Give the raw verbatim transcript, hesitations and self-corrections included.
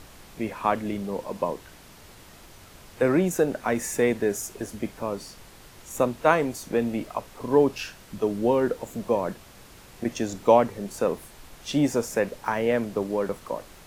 we hardly know about. The reason I say this is because sometimes when we approach the Word of God, which is God Himself, Jesus said, I am the Word of God.